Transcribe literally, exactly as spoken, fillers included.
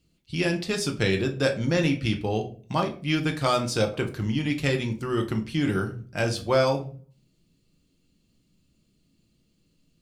He anticipated that many people might view the concept of communicating through a computer as, well,